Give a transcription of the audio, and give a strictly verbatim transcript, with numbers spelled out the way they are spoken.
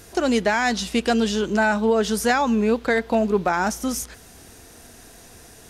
Outra unidade fica no, na rua José Amilcar Congro Bastos,